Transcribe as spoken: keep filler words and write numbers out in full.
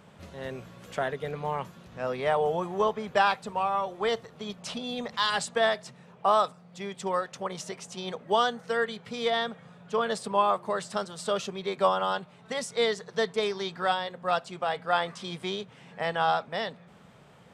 and try it again tomorrow. Hell yeah. Well, we will be back tomorrow with the team aspect of Dew Tour twenty sixteen, one thirty p m Join us tomorrow. Of course, tons of social media going on. This is The Daily Grind, brought to you by Grind T V. And, uh, man,